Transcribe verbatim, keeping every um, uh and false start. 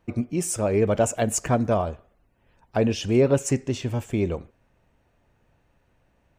In Israel war das ein Skandal, eine schwere sittliche Verfehlung.